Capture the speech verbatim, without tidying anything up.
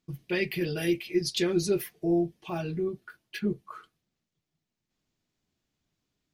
of Baker Lake is Joseph Orpaluk Tuk.